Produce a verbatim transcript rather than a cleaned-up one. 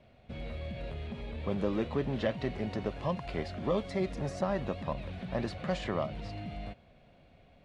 When the liquid injected into the pump case rotates inside the pump and is pressurized.